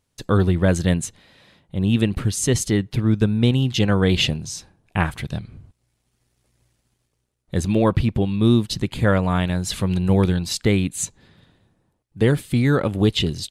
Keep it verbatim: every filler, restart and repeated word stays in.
early residents and even persisted through the many generations after them. As more people moved to the Carolinas from the northern states, their fear of witches